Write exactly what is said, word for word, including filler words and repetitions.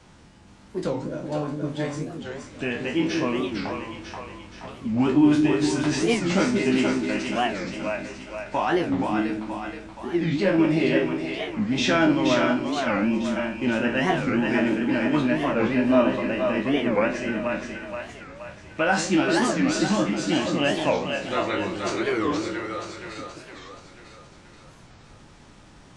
We talked about while we were chasing injury. The, the intro, the intro, was this, this intro was deleted. But I live, but I live, but I live. These gentlemen here, we've been showing them around, and, you know, they, they had food, and, you know, it wasn't their fault, they was getting loads, they, they deleted it. But that's, you know, it's not, it's not, it's, you know, it's not their fault.